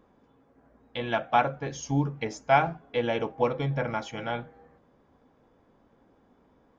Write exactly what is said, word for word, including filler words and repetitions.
En la parte sur está el Aeropuerto Internacional.